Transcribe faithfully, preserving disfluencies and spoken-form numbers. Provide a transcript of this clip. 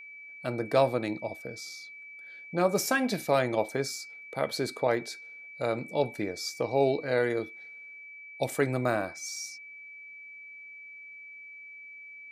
and the governing office. Now the sanctifying office perhaps is quite um, obvious, the whole area of offering the Mass.